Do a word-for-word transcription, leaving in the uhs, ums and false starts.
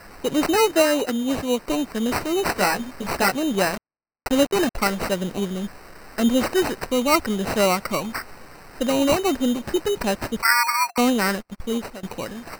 It was no very unusual thing for Mister Lestrade, in Scotland Yard, to look in upon us of an evening, and his visits were welcome to Sherlock Holmes, for they enabled him to keep in touch with what was going on at the police headquarters.